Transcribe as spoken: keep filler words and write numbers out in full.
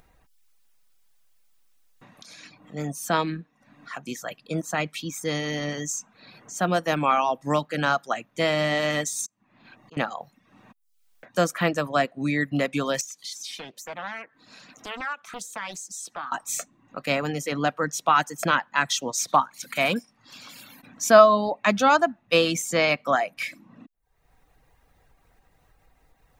And then some have these like inside pieces. Some of them are all broken up like this. You know, those kinds of like weird nebulous shapes that aren't, they're not precise spots. Okay, when they say leopard spots, it's not actual spots, okay? So I draw the basic like